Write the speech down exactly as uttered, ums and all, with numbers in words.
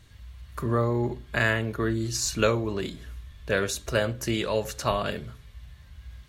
Grow angry slowly. There's plenty of time.